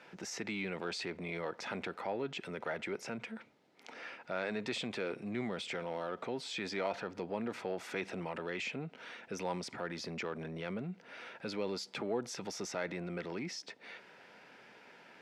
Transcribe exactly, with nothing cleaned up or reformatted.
the City University of New York's Hunter College and the Graduate Center. Uh, in addition to numerous journal articles, she is the author of the wonderful Faith and Moderation, Islamist Parties in Jordan and Yemen, as well as Towards Civil Society in the Middle East.